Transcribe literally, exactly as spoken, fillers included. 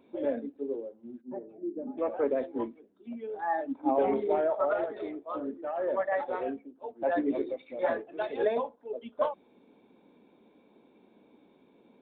Yeah. Not quite accurate. And how why all I think to retire? I think it's just